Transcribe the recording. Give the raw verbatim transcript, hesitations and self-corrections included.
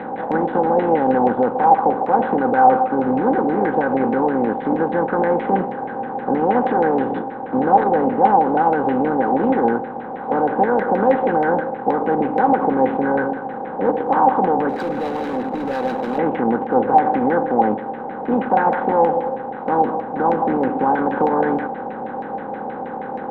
recently, and there was a thoughtful question about, do the unit leaders have the ability to see this information? And the answer is, no, they don't, not as a unit leader, but if they're a commissioner, or if they become a commissioner, it's possible they could go in and see that information, which goes back to your point. Be factual, don't, don't be inflammatory.